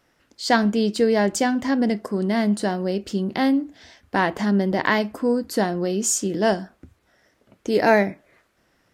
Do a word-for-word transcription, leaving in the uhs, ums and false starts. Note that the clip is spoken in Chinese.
上帝就要将他们的苦难转为平安，把他们的哀哭转为喜乐。第二，